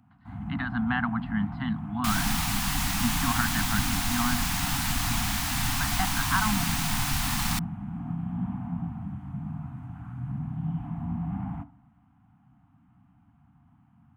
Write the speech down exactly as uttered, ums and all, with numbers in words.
It doesn't matter what your intent was, you still hurt that person's feelings. But I don't...